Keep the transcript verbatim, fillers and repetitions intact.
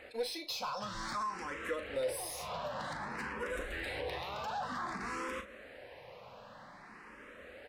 Was she challenged? Oh my goodness.